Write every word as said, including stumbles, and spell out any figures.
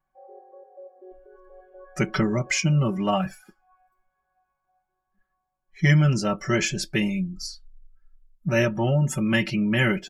The corruption of life. Humans are precious beings. They are born for making merit